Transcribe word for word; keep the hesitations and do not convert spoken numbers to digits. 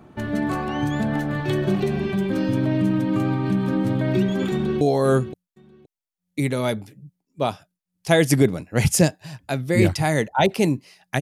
Or, you know, I'm, well, tired's a good one, right? So I'm very yeah. tired. I can, I